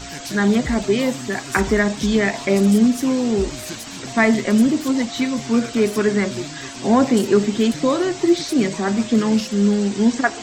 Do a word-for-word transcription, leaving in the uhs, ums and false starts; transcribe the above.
Na minha cabeça, a terapia é muito faz é muito positivo porque, por exemplo, ontem eu fiquei toda tristinha, sabe? Que não, não, não sabia